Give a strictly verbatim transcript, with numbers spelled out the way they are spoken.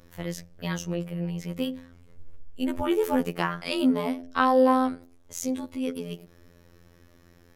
έφερες, για να σου είμαι ειλικρινής, γιατί είναι πολύ διαφορετικά. Είναι, αλλά συν το ότι